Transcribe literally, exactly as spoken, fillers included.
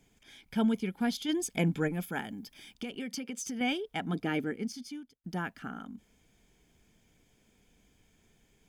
Come with your questions and bring a friend. Get your tickets today at MacGyver Institute dot com.